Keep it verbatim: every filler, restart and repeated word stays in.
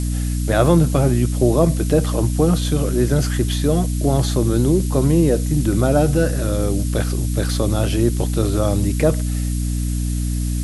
Mais avant de parler du programme, peut-être un point sur les inscriptions. Où en sommes-nous? Combien y a-t-il de malades euh, ou, per ou personnes âgées, porteuses de handicap